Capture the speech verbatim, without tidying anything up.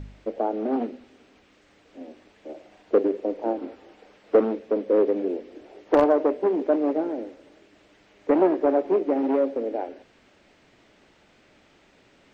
ประการนั่งจะดิบของท่านเป็นเป็นเตยกันอยู่แต่เราจะพึ่งกันไม่ได้จะนั่งสมาธิอย่างเดียวก็ไม่ได้